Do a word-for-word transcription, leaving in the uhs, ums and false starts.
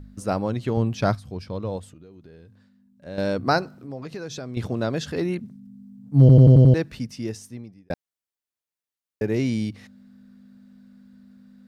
زمانی که اون شخص خوشحال و آسوده بوده. من موقعی که داشتم میخوندمش خیلی مورد پی تی اس دی میدیدم. ای